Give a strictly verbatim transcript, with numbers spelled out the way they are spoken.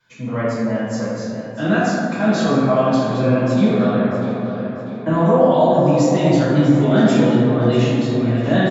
Right in that sense. And that's kind of sort of how I was presenting to you earlier. And although all of these things are influential in relation to an event